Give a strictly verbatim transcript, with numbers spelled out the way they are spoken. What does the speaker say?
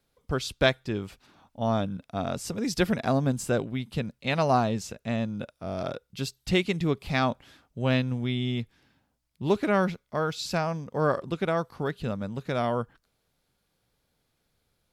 perspective on uh, some of these different elements that we can analyze and uh, just take into account when we look at our, our sound or look at our curriculum and look at our